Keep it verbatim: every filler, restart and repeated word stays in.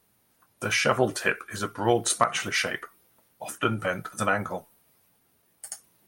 The shovel tip is a broad spatula shape, often bent at an angle.